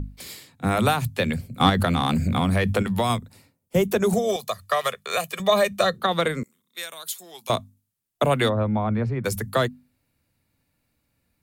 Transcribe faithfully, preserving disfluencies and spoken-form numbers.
ää, lähtenyt aikanaan. On heittänyt vaan, heittänyt huulta, kaveri, lähtenyt vaan heittää kaverin vieraaksi huulta radio-ohjelmaan ja siitä sitten kaikki